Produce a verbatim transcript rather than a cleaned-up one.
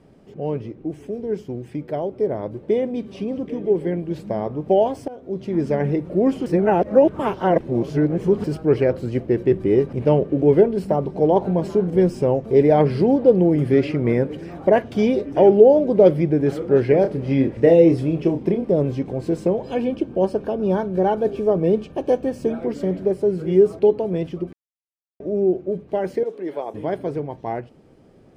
onde o Fundersul fica alterado, permitindo que o governo do estado possa utilizar recursos no fruto desses projetos de P P P. Então, o governo do estado coloca uma subvenção, ele ajuda no investimento para que, ao longo da vida desse projeto, de dez, vinte ou trinta anos de concessão, a gente possa caminhar gradativamente até ter cem por cento dessas vias totalmente do... O, o parceiro privado vai fazer uma parte,